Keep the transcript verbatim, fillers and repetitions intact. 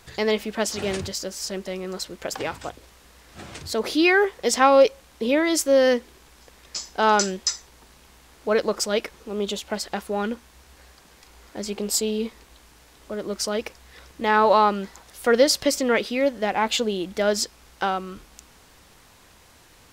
And then if you press it again, it just does the same thing unless we press the off button. So here is how it, here is the, um, what it looks like. Let me just press F one. As you can see what it looks like. Now, um, for this piston right here that actually does, um,